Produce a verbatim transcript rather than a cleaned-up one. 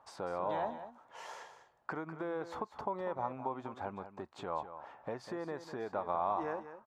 어요. 예? 그런데 소통의 방법이 좀 잘못됐죠. 에스엔에스에다가 예?